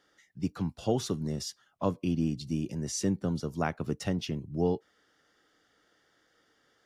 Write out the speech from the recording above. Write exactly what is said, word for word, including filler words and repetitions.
the compulsiveness of A D H D and the symptoms of lack of attention will